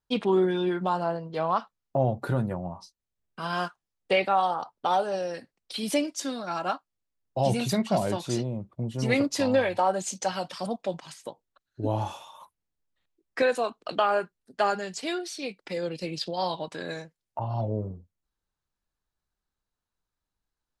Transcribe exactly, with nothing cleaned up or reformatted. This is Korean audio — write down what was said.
이 볼 만한 영화? 어, 그런 영화. 아, 내가 나는 기생충 알아? 어, 기생충 기생충 봤어, 혹시? 알지. 봉준호 기생충을 작가. 나는 진짜 한 다섯 번 봤어. 와, 그래서 나 나는 최우식 배우를 되게 좋아하거든. 아, 오.